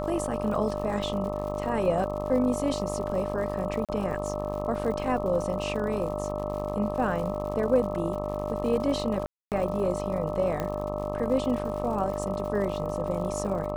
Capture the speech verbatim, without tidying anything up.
plays like an old-fashioned tie-up for musicians to play for a country dance, or for tableaux and charades. In fine, there would be, with the addition of ideas here and there, provision for frolics and diversions of any sort.